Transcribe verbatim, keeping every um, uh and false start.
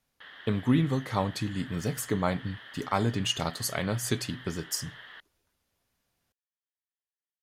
Im Greenville County liegen sechs Gemeinden, die alle den Status einer "City" besitzen.